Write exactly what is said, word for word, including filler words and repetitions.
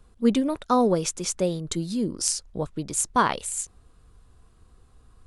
We do not always disdain to use what we despise.